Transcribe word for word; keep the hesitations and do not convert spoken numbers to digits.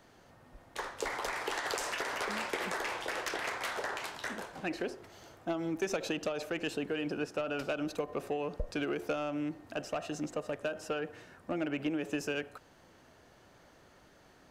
Thanks, Chris. Um, this actually ties freakishly good into the start of Adam's talk before to do with um, add slashes and stuff like that. So what I'm going to begin with is a